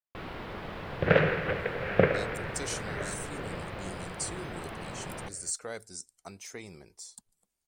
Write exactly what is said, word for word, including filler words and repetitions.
A practitioner's feeling of being in tune with a patient is described as entrainment.